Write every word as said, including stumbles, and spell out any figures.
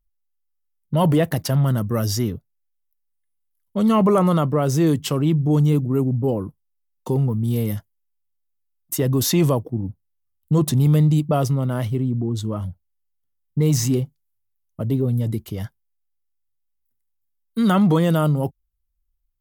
ma ọ bụ ya kacha mma na Brazil. Onye ọbụla nọ na Brazil chọrọ ịbụ onye egwuregwu bọọlụ ka o ṅomie ya, Thiago Silva kwuru n'otu n'ime ndị ikpeazụ nọ n'ahịrị igbe ozu ahụ. N'ezie, ọ dịghị onye dịka ya. Nna m bụ onye na-anụ ọkụ